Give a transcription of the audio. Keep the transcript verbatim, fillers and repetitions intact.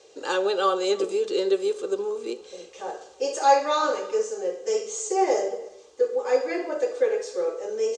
I went on the interview to interview for the movie. It's ironic, isn't it? They said, that I read what the critics wrote, and they